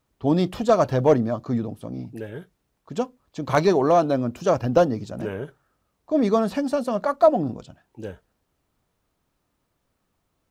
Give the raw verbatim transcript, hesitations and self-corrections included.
돈이 투자가 돼버리면 그 유동성이. 네. 그죠? 지금 가격이 올라간다는 건 투자가 된다는 얘기잖아요. 네. 그럼 이거는 생산성을 깎아먹는 거잖아요. 네.